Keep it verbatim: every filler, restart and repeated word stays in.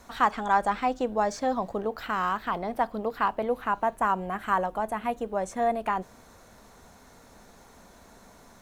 ค่ะทางเราจะให้กิฟต์วอเชอร์ของคุณลูกค้าค่ะเนื่องจากคุณลูกค้าเป็นลูกค้าประจำนะคะแล้วก็จะให้กิฟต์วอเชอร์ในการ